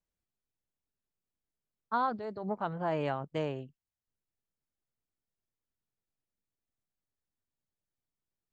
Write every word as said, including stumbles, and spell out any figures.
아, 네, 너무 감사해요. 네.